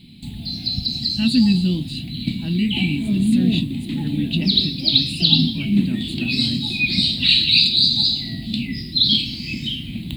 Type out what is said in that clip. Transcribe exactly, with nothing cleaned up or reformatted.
As a result, Alibni's assertions were rejected by some Orthodox rabbis.